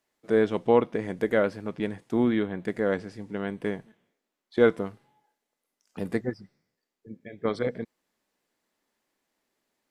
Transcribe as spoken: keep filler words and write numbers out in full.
de soporte, gente que a veces no tiene estudios, gente que a veces simplemente, ¿cierto? Gente que sí. En- Entonces,